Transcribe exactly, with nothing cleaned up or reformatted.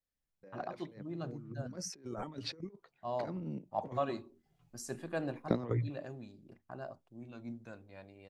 ده حلقاته افلام، طويله جدا. والممثل اللي عمل شيرلوك اه، كان رهيب. عبقري. بس الفكره ان كان الحلقه رهيب. طويله قوي، الحلقه طويله جدا يعني.